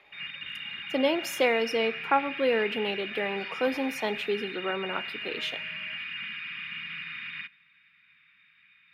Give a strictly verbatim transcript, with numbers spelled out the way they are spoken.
The name Ceresay probably originated during the closing centuries of the Roman occupation.